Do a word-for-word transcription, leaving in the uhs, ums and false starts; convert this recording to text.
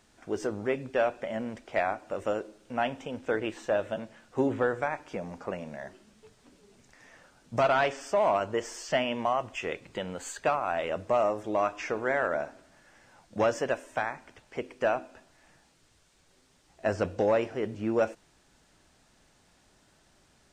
was a rigged-up end cap of a nineteen thirty-seven Hoover vacuum cleaner. But I saw this same object in the sky above La Chorrera. Was it a fact picked up as a boyhood U F O?